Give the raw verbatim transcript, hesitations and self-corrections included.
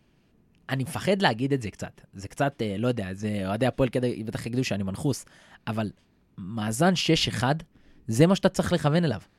אני מפחד להגיד את זה קצת. זה קצת, לא יודע, זה אוהדי הפועל כדי, בטח יגידו שאני מנחוס, אבל מאזן שש אחד, זה מה שאתה צריך לכוון אליו.